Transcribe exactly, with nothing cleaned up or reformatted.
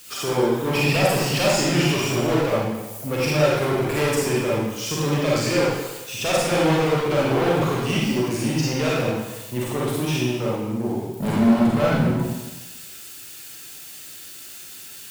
что очень часто сейчас я вижу, что вот там начинает какой-то креться или там что-то не так сделал. Сейчас прям надо прям ровно ходить, и вот извините меня, там, ни в коем случае не там, ну, правильно.